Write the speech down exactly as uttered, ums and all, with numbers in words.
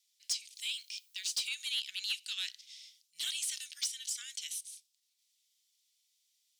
to think. There's too many. I mean, you've got ninety-seven percent of scientists